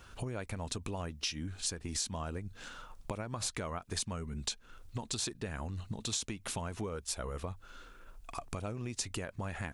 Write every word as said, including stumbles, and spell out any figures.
"Why, I cannot oblige you," said he, smiling, "but I must go at this moment, not to sit down, not to speak five words, however, but only to get my hat